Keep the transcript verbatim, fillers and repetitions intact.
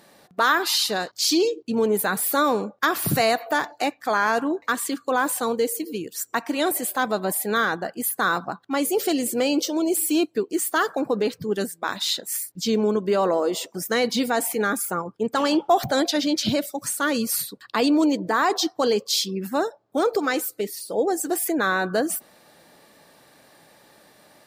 baixa de imunização afeta, é claro, a circulação desse vírus. A criança estava vacinada? Estava. Mas, infelizmente, o município está com coberturas baixas de imunobiológicos, né, de vacinação. Então, é importante a gente reforçar isso. A imunidade coletiva, quanto mais pessoas vacinadas,